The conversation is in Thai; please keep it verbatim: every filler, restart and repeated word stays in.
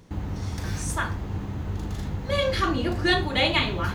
สัตว์แม่งทำนี้กับเพื่อนกูได้ไงวะ